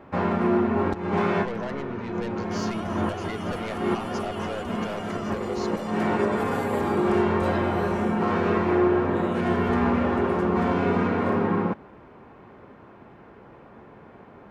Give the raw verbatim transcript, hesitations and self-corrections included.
Roedd angen i fi fynd yn syth felly ffynnu atab fy cyffur ysgol.